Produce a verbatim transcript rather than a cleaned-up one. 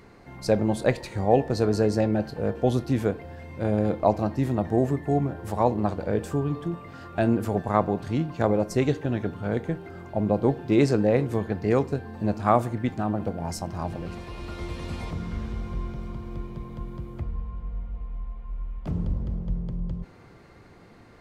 Ze hebben ons echt geholpen. Ze zij zijn met uh, positieve uh, alternatieven naar boven gekomen, vooral naar de uitvoering toe. En voor Brabo drie gaan we dat zeker kunnen gebruiken, omdat ook deze lijn voor gedeelte in het havengebied, namelijk de Waaslandhaven, ligt.